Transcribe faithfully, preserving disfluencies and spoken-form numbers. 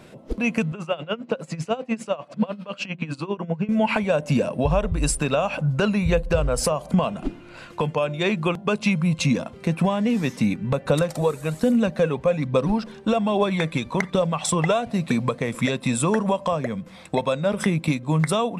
شركة بزانن تأسیساتی ساختمان بخشێکی زۆر مهم و حیاتیە و هەر بە ئیستیلاح دڵی یەکدانە ساختمانە. کۆمپانیای گولبەچی بیچیە کە توانێوێتی بە کەلک وەرگرتن لە کەلوپەلی بەروژ لە ماوەیەکی کورتە مەحسوولاتێکی بە کەیفیەتی زۆر وەقایم و بە نرخێکی گونجاو